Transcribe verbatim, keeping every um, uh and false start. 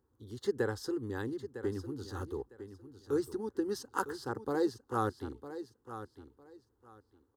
یہ چھ دراصل میانہ بینہ ہند زا دۄہ۔ أسۍ دِمو تٔمِس اکھ سرپرائز پارٹی۔